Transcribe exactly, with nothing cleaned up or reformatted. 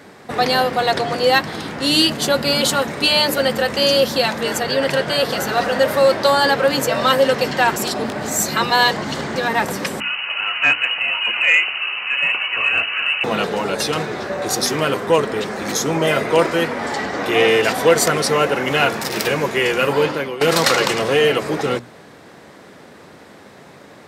Acompañado con la comunidad, y yo que ellos piensan una estrategia, pensaría una estrategia, se va a prender fuego toda la provincia, más de lo que está. Hamadan, muchas gracias. Con la población que se sume a los cortes, que se sume a los cortes, que la fuerza no se va a terminar, que tenemos que dar vuelta al gobierno para que nos dé lo justo.